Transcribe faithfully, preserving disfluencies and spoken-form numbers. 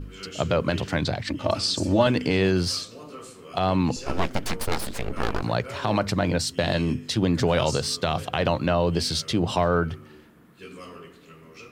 about mental transaction costs. One is um, like, how much am I going to spend to enjoy all this stuff? I don't know. This is too hard.